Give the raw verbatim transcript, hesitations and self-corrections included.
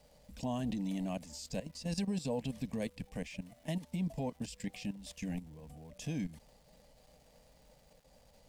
declined in the United States as a result of the Great Depression and import restrictions during World War Two.